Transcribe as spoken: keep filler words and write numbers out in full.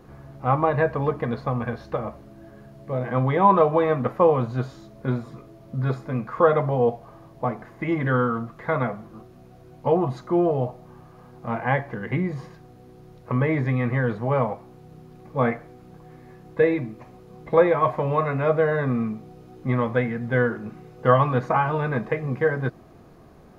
I might have to look into some of his stuff. But and we all know Willem Dafoe is just is this incredible like theater kind of old school uh, actor. He's amazing in here as well. Like they play off of one another, and you know they they're they're on this island and taking care of this